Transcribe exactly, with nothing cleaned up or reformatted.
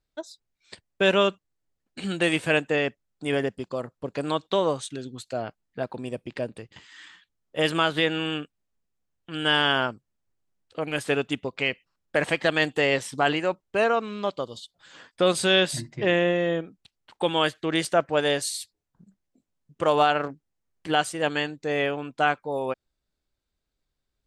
pero de diferente nivel de picor, porque no todos les gusta la comida picante. Es más bien una, un estereotipo que perfectamente es válido, pero no todos. Entonces, Entiendo. eh, como es turista, puedes probar plácidamente un taco